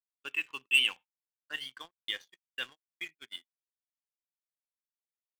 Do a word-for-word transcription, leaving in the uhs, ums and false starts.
doit être brillant, indiquant qu'il y a suffisamment d'huile d'olive.